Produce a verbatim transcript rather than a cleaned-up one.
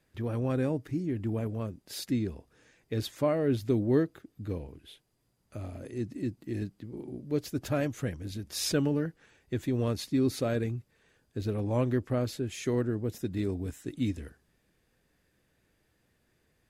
Do I want L P or do I want steel? As far as the work goes, uh, it, it, it, what's the time frame? Is it similar if you want steel siding? Is it a longer process, shorter? What's the deal with the either?